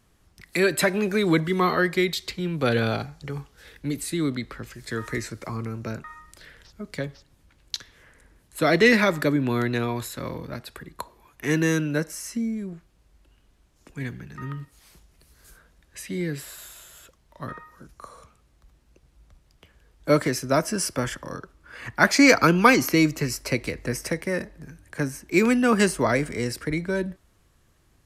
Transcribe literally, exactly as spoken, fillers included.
It technically would be my R-Gage team, but uh, I don't, Mitzi would be perfect to replace with Ana, but okay. So I did have Gabby Moore now, so that's pretty cool. And then let's see. Wait a minute. Let me see his artwork. Okay, so that's his special art. Actually, I might save his ticket. This ticket, because even though his wife is pretty good,